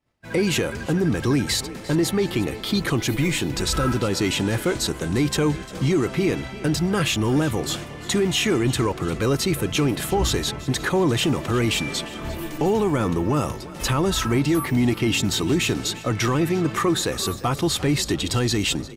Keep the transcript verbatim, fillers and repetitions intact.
Asia and the Middle East, and is making a key contribution to standardization efforts at the NATO, European and national levels to ensure interoperability for joint forces and coalition operations. All around the world, Thales radio communication solutions are driving the process of battlespace digitization.